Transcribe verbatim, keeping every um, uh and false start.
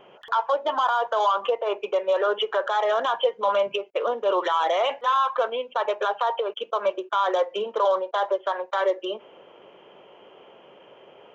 A fost demarată o anchetă epidemiologică care în acest moment este în derulare. La Cămin s-a deplasat o echipă medicală dintr-o unitate sanitară din